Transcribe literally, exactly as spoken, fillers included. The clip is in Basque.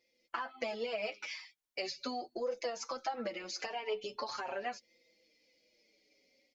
Applek ez du urte askotan bere euskararekiko jarreraz